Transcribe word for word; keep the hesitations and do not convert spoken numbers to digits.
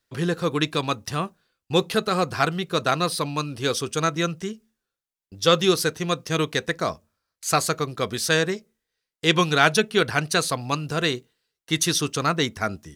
ଅଭିଲେଖଗୁଡ଼ିକ ମଧ୍ୟ ମୁଖ୍ୟତଃ ଧାର୍ମିକ ଦାନ ସମ୍ବନ୍ଧୀୟ ସୂଚନା ଦିଅନ୍ତି, ଯଦିଓ ସେଥିମଧ୍ୟରୁ କେତେକ ଶାସକଙ୍କ ବିଷୟରେ ଏବଂ ରାଜକୀୟ ଢାଞ୍ଚା ସମ୍ବନ୍ଧରେ କିଛି ସୂଚନା ଦେଇଥାନ୍ତି।